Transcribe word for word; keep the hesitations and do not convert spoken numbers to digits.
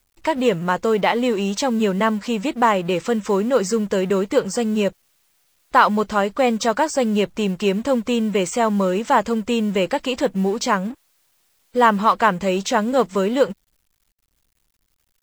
Các điểm mà tôi đã lưu ý trong nhiều năm khi viết bài để phân phối nội dung tới đối tượng doanh nghiệp. Tạo một thói quen cho các doanh nghiệp tìm kiếm thông tin về ét e o mới và thông tin về các kỹ thuật mũ trắng. Làm họ cảm thấy choáng ngợp với lượng